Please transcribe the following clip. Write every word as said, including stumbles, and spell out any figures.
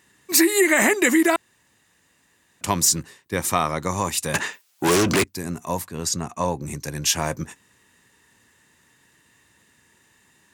Sie Ihre Hände wieder! Thompson, der Fahrer, gehorchte. Will blickte in aufgerissene Augen hinter den Scheiben.